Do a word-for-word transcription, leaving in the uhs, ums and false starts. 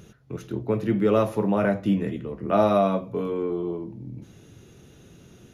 nu știu, contribuie la formarea tinerilor, la uh,